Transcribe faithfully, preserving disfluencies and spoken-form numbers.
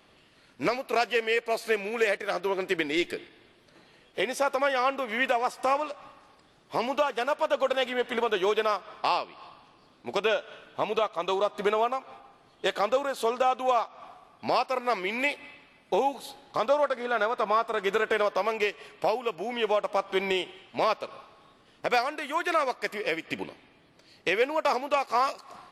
නමුත් රජයේ මේ ප්‍රශ්නේ මූලයේ හැටියට හඳුනගෙන තිබෙන්නේ ඒක. ඒ නිසා තමයි ආණ්ඩුව විවිධ අවස්ථාවල හමුදා ජනපද ගොඩනැගීමේ පිළිබඳ යෝජනා ආවේ. මොකද හමුදා කඳවුරක් තිබෙනවා නම් ඒ කඳවුරේ සොල්දාදුවා මාතර නම් ඉන්නේ. ඔහු කඳවුරට ගිහිලා නැවත මාතර ගෙදරට එනවා. තමන්ගේ පවුල භූමිය බවට පත් වෙන්නේ මාතර. හැබැයි ආණ්ඩුවේ යෝජනාවක් ඇති ඇවිත් තිබුණා. ඒ වෙනුවට හමුදා